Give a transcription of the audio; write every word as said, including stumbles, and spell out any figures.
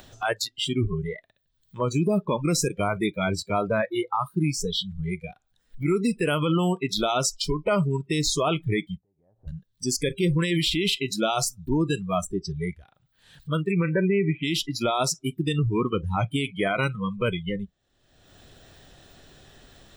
ਅੱਜ ਸ਼ੁਰੂ ਹੋ ਰਿਹਾ ਹੈ। ਮੌਜੂਦਾ ਕਾਂਗਰਸ ਸਰਕਾਰ ਦੇ ਕਾਰਜਕਾਲ ਦਾ ਇਹ ਆਖਰੀ ਸੈਸ਼ਨ ਹੋਏਗਾ। ਵਿਰੋਧੀ ਧਿਰਾਂ ਵੱਲੋਂ ਇਜਲਾਸ ਛੋਟਾ ਹੋਣ ਤੇ ਸਵਾਲ ਖੜੇ ਕੀਤੇ ਗਏ ਹਨ, ਜਿਸ ਕਰਕੇ ਹੁਣ ਇਹ ਵਿਸ਼ੇਸ਼ ਇਜਲਾਸ ਦੋ ਦਿਨ ਵਾਸਤੇ ਚੱਲੇਗਾ। ਮੰਤਰੀ ਮੰਡਲ ਨੇ ਵਿਸ਼ੇਸ਼ ਇਜਲਾਸ ਇੱਕ ਦਿਨ ਹੋਰ ਵਧਾ ਕੇ ਗਿਆਰਾਂ ਨਵੰਬਰ ਯਾਨੀ